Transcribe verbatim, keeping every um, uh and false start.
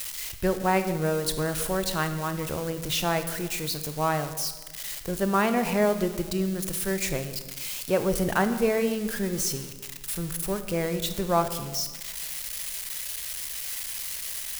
built wagon roads where aforetime wandered only the shy creatures of the wilds. Though the miner heralded the doom of the fur trade, yet with an unvarying courtesy, from Fort Garry to the Rockies,